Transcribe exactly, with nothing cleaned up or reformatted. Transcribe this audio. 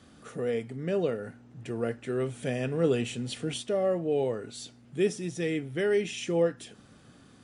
Craig Miller, Director of Fan Relations for Star Wars. This is a very short